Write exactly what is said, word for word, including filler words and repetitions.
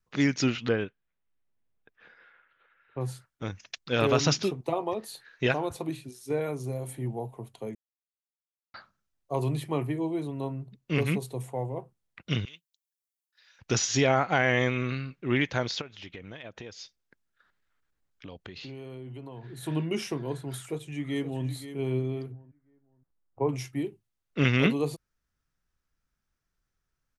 Viel zu schnell. Was? Ja, ähm, was hast du? Damals, ja? damals habe ich sehr, sehr viel Warcraft drei. Also nicht mal WoW, sondern mhm. das, was davor war. Mhm. Das ist ja ein Real-Time Strategy Game, ne? R T S. Glaube ich. Ja, genau. Ist so eine Mischung aus einem Strategy Game und äh, Rollenspiel. Mhm. Also das